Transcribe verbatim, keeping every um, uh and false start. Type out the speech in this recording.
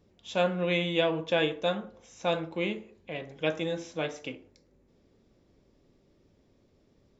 Shan Rui Yao Cai Tang, Soon Kuih and Glutinous Rice Cake